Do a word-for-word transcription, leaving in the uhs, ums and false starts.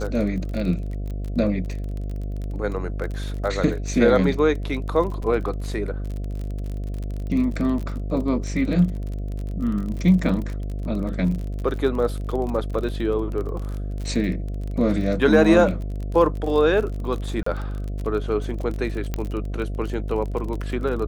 David, al David. Bueno, mi pex, hágale. Sí, ¿ser amigo de King Kong o de Godzilla? King Kong o Godzilla. Mm, King Kong, más bacán. Porque es más, como más parecido a uno, ¿no? Sí, podría. Yo le haría hablar. Por poder Godzilla. Por eso cincuenta y seis punto tres por ciento va por Godzilla y el